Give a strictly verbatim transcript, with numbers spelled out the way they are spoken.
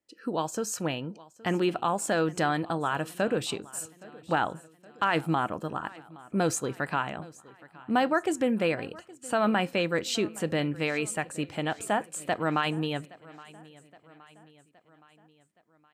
who also swing, and we've also done a lot of photo shoots. Well, I've modeled a lot, mostly for Kyle. My work has been varied. Some of my favorite shoots have been very sexy pinup sets that remind me of